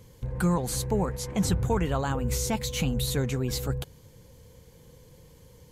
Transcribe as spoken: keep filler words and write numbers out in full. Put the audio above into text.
girls' sports and supported allowing sex change surgeries for kids.